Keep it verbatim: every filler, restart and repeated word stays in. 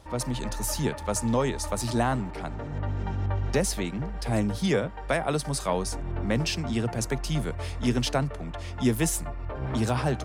was mich interessiert, was neu ist, was ich lernen kann. Deswegen teilen hier bei Alles muss raus Menschen ihre Perspektive, ihren Standpunkt, ihr Wissen, ihre Haltung.